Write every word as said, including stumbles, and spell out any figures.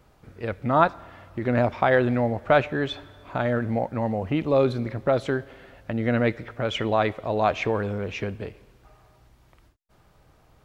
If not, you're going to have higher than normal pressures, higher than normal heat loads in the compressor, and you're going to make the compressor life a lot shorter than it should be.